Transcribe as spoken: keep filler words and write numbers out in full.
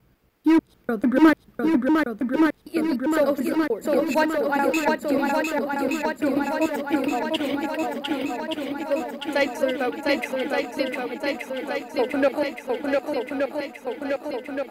You bro, the bro, you bro, the bro, you bro, so so what what what what what what what what